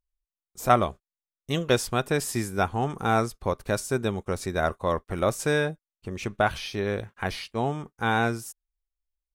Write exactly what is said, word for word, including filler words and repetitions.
سلام. این قسمت سیزدهم از پادکست دموکراسی در کار پلاسه که میشه بخش هشتم از